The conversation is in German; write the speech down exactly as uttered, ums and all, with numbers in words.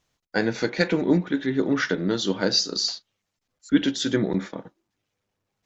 Eine Verkettung unglücklicher Umstände, so heißt es, führte zu dem Unfall.